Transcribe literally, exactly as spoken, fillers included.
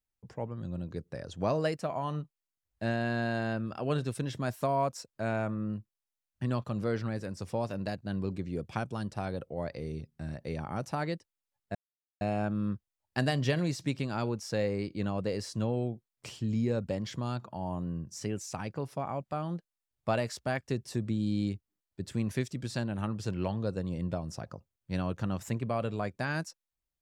problem. We're going to get there as well later on. Um, I wanted to finish my thoughts, um, you know, conversion rates and so forth, and that then will give you a pipeline target or a uh, A R R target. Um, and then generally speaking, I would say, you know, there is no clear benchmark on sales cycle for outbound, but I expect it to be between fifty percent and one hundred percent longer than your inbound cycle. You know, kind of think about it like that.